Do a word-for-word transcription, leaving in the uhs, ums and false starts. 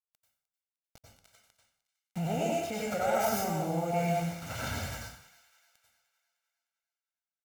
Вечер в Красном море.